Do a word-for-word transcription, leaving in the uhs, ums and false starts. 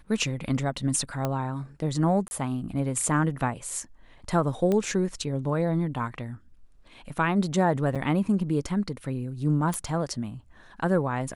"Richard," interrupted Mister Carlyle, "there's an old saying, and it is sound advice. Tell the whole truth to your lawyer and your doctor. If I am to judge whether anything can be attempted for you, you must tell it to me. Otherwise,